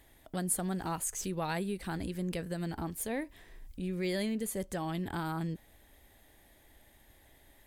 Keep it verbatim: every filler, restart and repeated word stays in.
when someone asks you why, you can't even give them an answer. You really need to sit down and